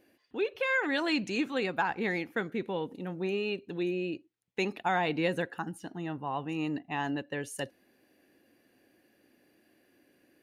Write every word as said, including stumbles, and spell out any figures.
We care really deeply about hearing from people. You know, we we think our ideas are constantly evolving and that there's such